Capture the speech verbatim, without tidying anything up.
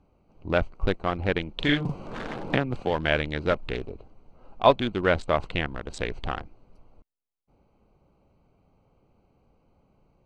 Left-click on heading two, and the formatting is updated. I'll do the rest off camera to save time.